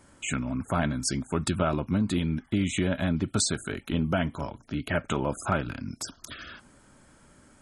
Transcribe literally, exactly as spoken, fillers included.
on financing for development in Asia and the Pacific in Bangkok, the capital of Thailand.